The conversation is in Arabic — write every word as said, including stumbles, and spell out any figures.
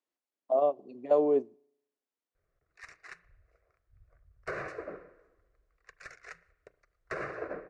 اه بنتجوز.